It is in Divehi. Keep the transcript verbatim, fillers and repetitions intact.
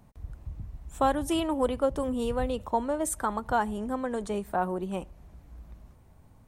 ފަރުޒީނު ހުރިގޮތުން ހީވަނީ ކޮންމެވެސް ކަމަކާ ހިތްހަމަ ނުޖެހިފައި ހުރިހެން